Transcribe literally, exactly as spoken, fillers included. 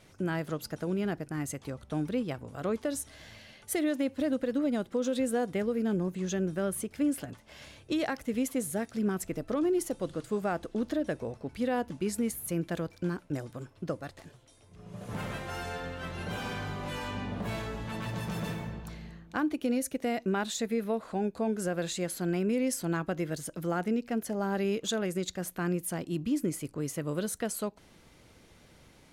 на Европската унија на петнаесети октомври, јавува Reuters, сериозни предупредувања од пожари за делови на Нов Јужен Велс и Квинсленд. И активисти за климатските промени се подготвуваат утре да го окупираат бизнис центарот на Мелбурн. Добар ден. Антикинеските маршеви во Хонг Конг завршија со немири, со напади врз владини канцеларии, железничка станица и бизниси кои се во врска со